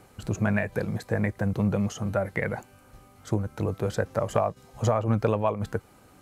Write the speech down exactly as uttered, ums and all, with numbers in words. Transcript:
menetelmistä ja niiden tuntemus on tärkeää suunnittelutyössä, että osaa, osaa suunnitella valmistetta